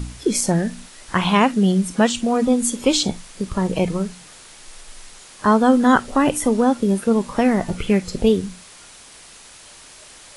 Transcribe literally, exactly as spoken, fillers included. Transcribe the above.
"Yes, sir, I have means much more than sufficient," replied Edward, although not quite so wealthy as little Clara appeared to be.